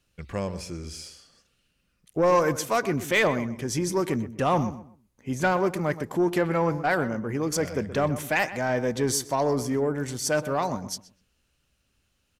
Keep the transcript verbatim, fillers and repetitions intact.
and promises. Well, it's fucking failing because he's looking dumb. He's not looking like the cool Kevin Owens I remember. He looks like the dumb fat guy that just follows the orders of Seth Rollins.